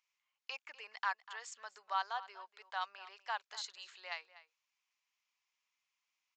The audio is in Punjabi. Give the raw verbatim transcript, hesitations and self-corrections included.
ਇੱਕ ਦਿਨ ਐਕਟਰੈਸ ਮਧੂਬਾਲਾ ਦਿਓ ਪਿਤਾ ਮੇਰੇ ਘਰ ਤਸ਼ਰੀਫ ਲਿਆਏ।